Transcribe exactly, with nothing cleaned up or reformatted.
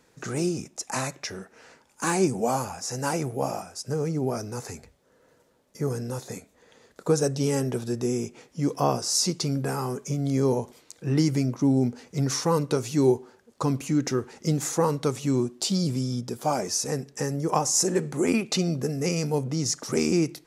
Great actor. I was, and I was. No, you are nothing. You are nothing. Because at the end of the day, you are sitting down in your living room, in front of your computer, in front of your T V device, and, and you are celebrating the name of this great